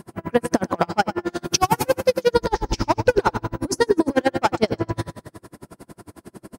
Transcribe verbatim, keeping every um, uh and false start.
গ্রেফতার করা হয়।